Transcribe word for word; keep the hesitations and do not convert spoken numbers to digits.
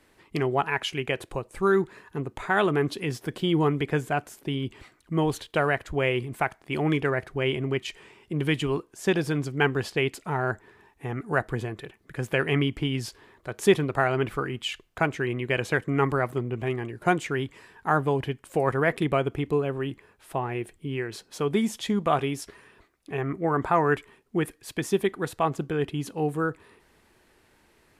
you know, what actually gets put through. And the Parliament is the key one because that's the most direct way, in fact, the only direct way in which individual citizens of member states are um, represented, because they're M E Ps that sit in the Parliament for each country, and you get a certain number of them depending on your country, are voted for directly by the people every five years. So these two bodies um, were empowered with specific responsibilities over